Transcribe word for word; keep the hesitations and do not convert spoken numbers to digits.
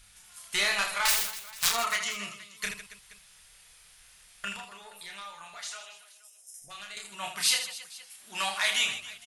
Tiang atrai luar kajing ken ken ken ken bokro yang orang Westong wangan unong perset unong aiding